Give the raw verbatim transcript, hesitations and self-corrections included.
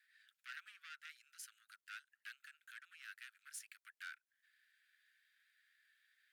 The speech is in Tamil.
பழமைவாத இந்து சமூகத்தால் டங்கன் கடுமையாக விமர்சிக்கப்பட்டார்.